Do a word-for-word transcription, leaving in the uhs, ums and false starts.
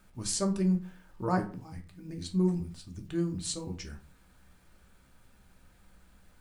was something rite-like in these movements of the doomed soldier.